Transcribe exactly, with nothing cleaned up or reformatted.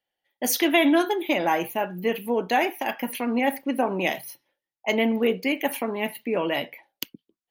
Ysgrifennodd yn helaeth ar ddirfodaeth ac athroniaeth gwyddoniaeth, yn enwedig athroniaeth bioleg.